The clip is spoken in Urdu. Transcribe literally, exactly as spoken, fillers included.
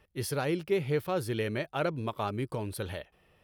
اسرائیل کے حیفا ضلع میں عرب مقامی کونسل ہے۔